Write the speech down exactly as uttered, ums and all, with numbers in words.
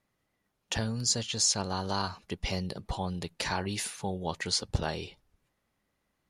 Towns such as Salalah depend upon the Kharif for water supply.